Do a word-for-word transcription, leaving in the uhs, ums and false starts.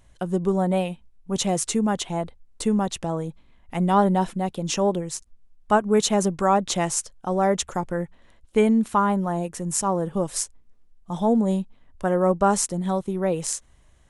of the Boulonnais, which has too much head, too much belly, and not enough neck and shoulders, but which has a broad chest, a large crupper, thin, fine legs, and solid hoofs, a homely, but a robust and healthy race,